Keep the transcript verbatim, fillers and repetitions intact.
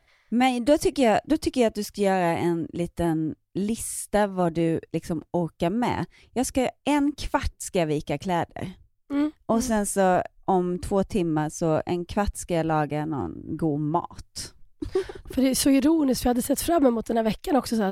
Men då tycker jag, då tycker jag att du ska göra en liten lista vad du liksom orkar med. Jag ska en kvart ska jag vika kläder. Mm. Och sen så om två timmar så en kvart ska jag laga någon god mat. För det är så ironiskt, för jag hade sett fram emot den här veckan också så här,